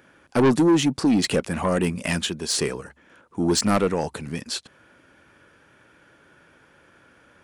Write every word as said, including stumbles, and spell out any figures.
"I will do as you please, Captain Harding," answered the sailor, who was not at all convinced.